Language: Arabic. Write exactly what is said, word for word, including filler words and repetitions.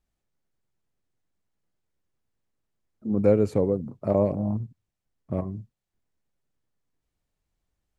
مدرس هو برضه، اه اه اه.